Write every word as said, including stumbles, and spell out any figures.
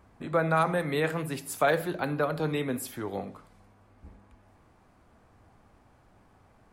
Übernahme mehren sich Zweifel an der Unternehmensführung.